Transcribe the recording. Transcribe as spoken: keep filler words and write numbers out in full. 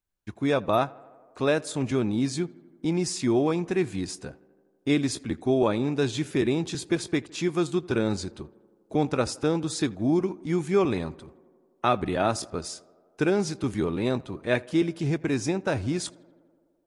De Cuiabá, Cledson Dionísio, iniciou a entrevista. Ele explicou ainda as diferentes perspectivas do trânsito, contrastando o seguro e o violento. Abre aspas, trânsito violento é aquele que representa risco